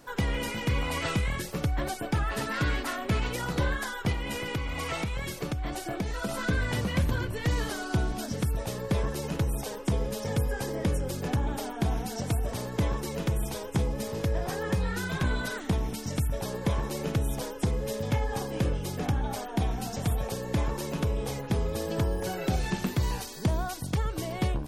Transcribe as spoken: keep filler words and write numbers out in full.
Love's coming,